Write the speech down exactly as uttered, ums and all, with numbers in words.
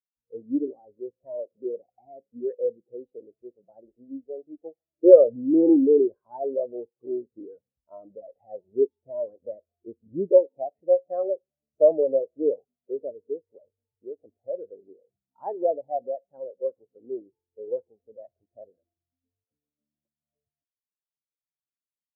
and utilize your talent to be able to add to your education that you're providing to these young people, there are many, many high-level schools here um, that have rich talent that if you don't capture that talent, someone else will. Think of it this way. Your competitor will. I'd rather have that talent working for me than working for that competitor.